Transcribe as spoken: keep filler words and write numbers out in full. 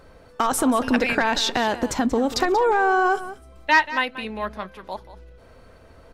Awesome, welcome to crash at the Temple of Timora! That might be more comfortable.